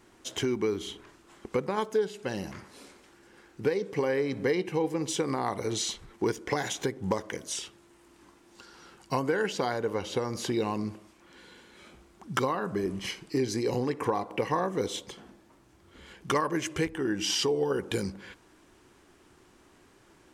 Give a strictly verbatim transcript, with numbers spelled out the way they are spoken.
tubas, but not this band. They play Beethoven sonatas with plastic buckets. On their side of Asuncion, garbage is the only crop to harvest. Garbage pickers sort and